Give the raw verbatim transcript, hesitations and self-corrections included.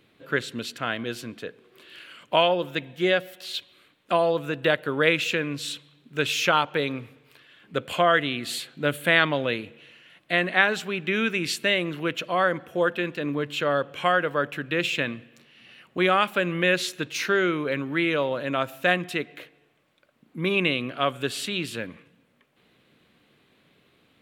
Christmas time, isn't it? All of the gifts, all of the decorations, the shopping, the parties, the family. And as we do these things, which are important and which are part of our tradition, we often miss the true and real and authentic meaning of the season.